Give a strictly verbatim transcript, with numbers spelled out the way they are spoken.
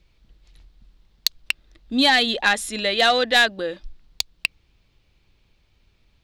Míayi asi le Yawo ɖagbe.